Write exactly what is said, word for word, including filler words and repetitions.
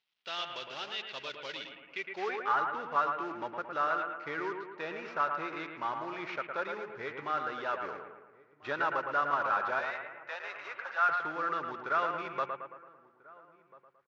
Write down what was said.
તા બધાને ખબર પડી કે કોઈ આલતું ફાલતું મફતલાલ ખેડૂત તેની સાથે એક મામૂલી શક્કરિયું ભેટમાં લઈ આવ્યો, જેના બદલામાં રાજાએ તેને એક હજાર સુવર્ણ મુદ્રાઓની બક